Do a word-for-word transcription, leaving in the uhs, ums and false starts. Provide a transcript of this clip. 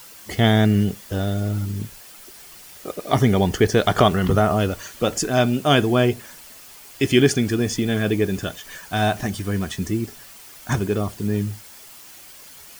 can... Um, I think I'm on Twitter. I can't remember that either. But um, either way, if you're listening to this, you know how to get in touch. Uh, thank you very much indeed. Have a good afternoon.